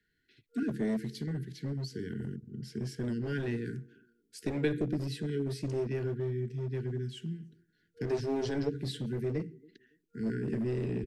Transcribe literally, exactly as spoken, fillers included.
Ah, effectivement, effectivement, c'est euh, c'est c'est normal et euh, c'était une belle compétition. Il y a aussi des, des, révé- des- des révélations, enfin, des joueurs- jeunes joueurs qui se sont révélés. Euh, il y avait